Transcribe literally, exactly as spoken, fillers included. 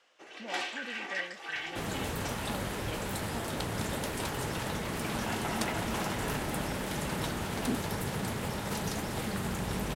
もうあるみたいですよね。